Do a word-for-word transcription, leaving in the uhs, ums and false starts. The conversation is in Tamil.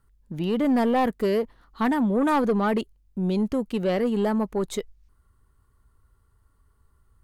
வீடு நல்லா இருக்கு, ஆனா மூணாவது மாடி, மின்தூக்கி வேற இல்லாம போச்சு.